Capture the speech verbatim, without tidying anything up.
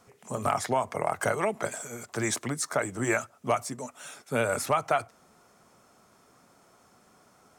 naslova prvaka Evrope. Tri splitska i dvije, dva Cibona. Sva ta